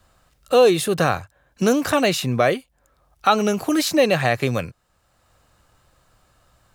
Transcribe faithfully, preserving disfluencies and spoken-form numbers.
ओइ सुधा, नों खानाय सिनबाय? आं नोंखौनो सिनायनो हायाखैमोन!